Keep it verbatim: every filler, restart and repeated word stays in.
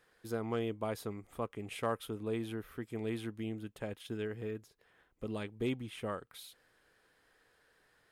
use that money to buy some fucking sharks with laser, freaking laser beams attached to their heads. But like baby sharks.